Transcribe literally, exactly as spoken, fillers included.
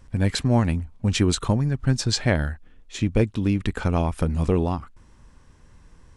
The next morning, when she was combing the prince's hair, she begged leave to cut off another lock.